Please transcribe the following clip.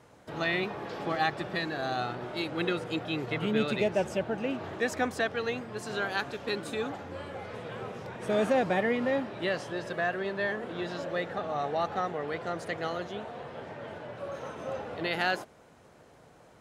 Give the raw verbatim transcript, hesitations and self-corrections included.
Display for ActivePen uh, Windows inking capabilities. Do you need to get that separately? This comes separately. This is our ActivePen two. So is there a battery in there? Yes, there's a battery in there. It uses Wacom, uh, Wacom or Wacom's technology. And it has